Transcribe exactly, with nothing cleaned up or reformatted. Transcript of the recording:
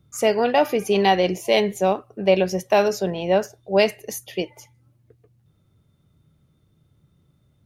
Según la Oficina del Censo de los Estados Unidos, West St.